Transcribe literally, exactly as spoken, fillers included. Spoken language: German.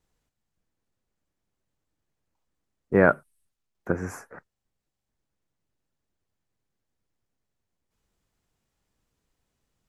Ja, das ist,